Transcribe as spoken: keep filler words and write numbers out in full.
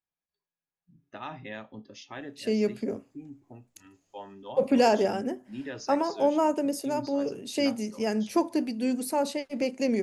Daher unterscheidet er Şey sich in yapıyor. vielen Punkten vom Popüler norddeutschen, yani. Ama onlar da niedersächsischen mesela bu şey değil, yani beziehungsdeutsch. çok da bir duygusal şey beklemiyor